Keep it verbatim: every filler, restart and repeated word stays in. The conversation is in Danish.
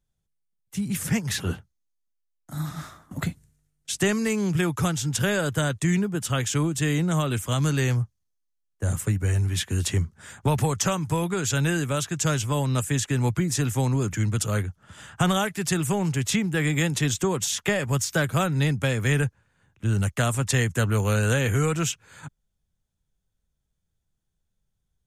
De er i fængsel. Ah, okay. Stemningen blev koncentreret, da dynebetræk så ud til at indeholde et fremmedlegeme. Der er fri bane, viskede Tim, hvorpå Tom bukkede sig ned i vasketøjsvognen og fiskede en mobiltelefon ud af dynebetrækket. Han rakte telefonen til Tim, der gik ind til et stort skab og stak hånden ind bag ved det. Lyden af gaffertape, der blev revet af, hørtes.